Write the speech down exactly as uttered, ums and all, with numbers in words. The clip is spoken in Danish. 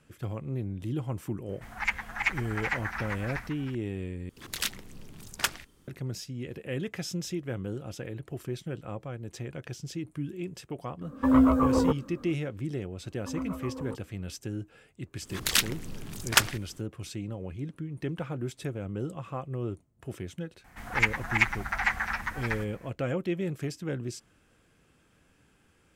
efterhånden en lille håndfuld år. Øh, og der er det, øh, kan man sige, at alle kan sådan set være med, altså alle professionelt arbejdende teater kan sådan set byde ind til programmet og sige, det er det her, vi laver. Så det er altså ikke en festival, der finder sted et bestemt sted. Der finder sted på scener over hele byen. Dem, der har lyst til at være med og har noget professionelt øh, at byde på. Øh, og der er jo det ved en festival, hvis